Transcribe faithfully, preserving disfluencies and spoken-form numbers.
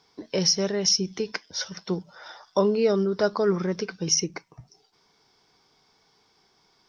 Ezer-ezitik sortu, ongi ondutako lurretik baizik.